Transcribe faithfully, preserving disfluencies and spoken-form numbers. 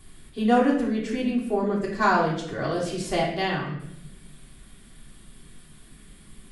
He noted the retreating form of the college girl as he sat down.